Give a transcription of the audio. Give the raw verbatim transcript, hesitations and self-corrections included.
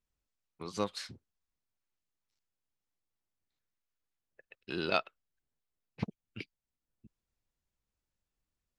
بالظبط. لا.